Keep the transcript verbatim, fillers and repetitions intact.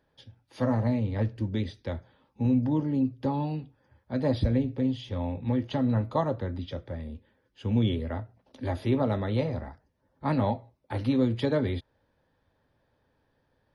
Frarei al tubesta, un Burlington, adesso è in pensione, ma il c'hanno ancora per diciapei. Su muiera, la feva la maiera. Ah no, al divo il c'è da veste.